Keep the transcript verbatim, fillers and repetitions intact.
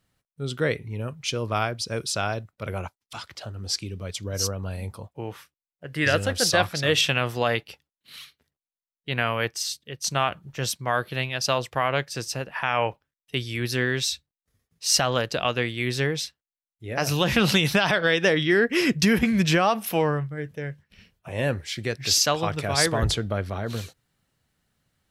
It was great, you know, chill vibes outside, but I got a fuck ton of mosquito bites right around my ankle. Oof. Dude, that's like the definition on. of like, you know, it's it's not just marketing that sells products, it's how the users sell it to other users. Yeah. That's literally that right there. You're doing the job for them right there. I am. Should get You're this podcast sponsored by Vibram.